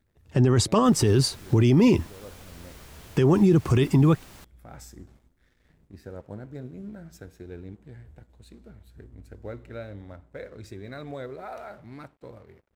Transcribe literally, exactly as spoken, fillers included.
And the response is, what do you mean? They want you to put it into a fácil. Y se la pones bien linda, se, si le limpias estas cositas, se, se puede alquilar en más, pero y si viene almueblada, más todavía.